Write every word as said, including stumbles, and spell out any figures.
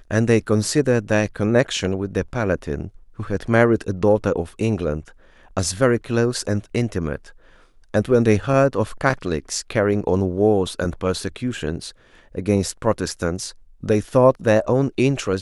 and they considered their connection with the Palatine, who had married a daughter of England, as very close and intimate, and when they heard of Catholics carrying on wars and persecutions against Protestants, they thought their own interest